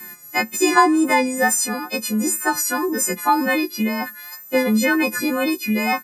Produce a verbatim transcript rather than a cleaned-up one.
La pyramidalisation est une distorsion de cette forme moléculaire vers une géométrie moléculaire